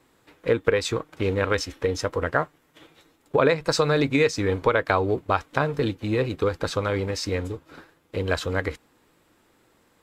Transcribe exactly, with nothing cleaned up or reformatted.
el precio tiene resistencia por acá. ¿Cuál es esta zona de liquidez? Si ven por acá hubo bastante liquidez y toda esta zona viene siendo en la zona que